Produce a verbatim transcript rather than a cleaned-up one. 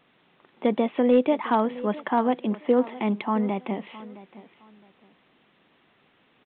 The desolated house was covered in filth and torn letters.